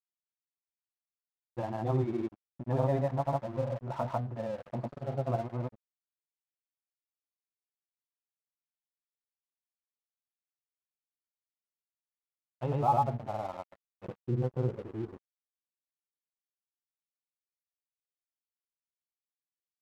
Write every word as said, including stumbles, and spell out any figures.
أنا ناوي ناوي لحد حد